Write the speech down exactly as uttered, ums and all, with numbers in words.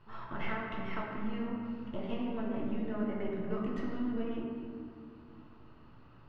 on how it can help you and anyone that you know that may be looking to lose weight.